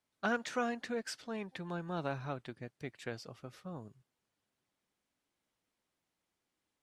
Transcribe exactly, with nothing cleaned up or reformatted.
I'm trying to explain to my mother how to get pictures of her phone.